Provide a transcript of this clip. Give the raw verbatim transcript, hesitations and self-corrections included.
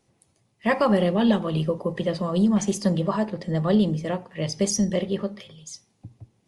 Rägavere vallavolikogu pidas oma viimase istungi vahetult enne valimisi Rakveres Wessenbergi hotellis.